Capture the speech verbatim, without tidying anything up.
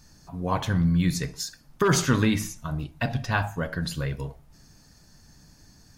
Water Music's first release on the Epitaph Records label.